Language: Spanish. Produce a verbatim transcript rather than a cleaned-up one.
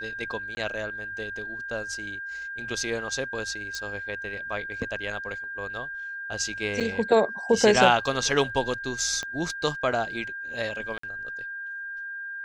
de, de comida realmente te gustan, si inclusive no sé, pues si sos vegetaria- va- vegetariana, por ejemplo, o no. Así Sí, que justo, justo eso. quisiera conocer un poco tus gustos para ir eh, recomendándote.